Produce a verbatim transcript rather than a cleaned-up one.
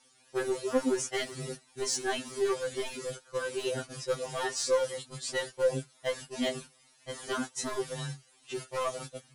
When the war was ended, Miss Nightingale remained in Claudia until the last soldiers were sent home at the end, and not till then, she followed them.